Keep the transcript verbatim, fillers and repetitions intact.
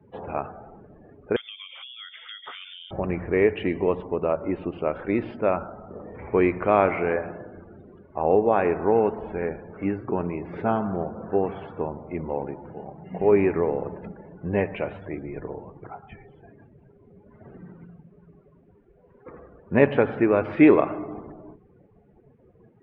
Onih riječi Gospoda Isusa Hrista koji kaže: a ovaj rod se izgoni samo postom i molitvom. Koji rod? Nečastivi rod, braćo i sestre. Nečastiva sila